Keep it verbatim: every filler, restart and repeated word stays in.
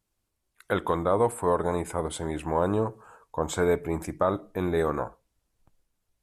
El condado fue organizado ese mismo año con sede principal en Leona.